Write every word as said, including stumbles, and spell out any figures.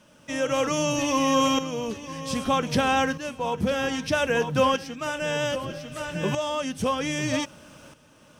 رو شکار کرده با پیکر دشمنه وای تویی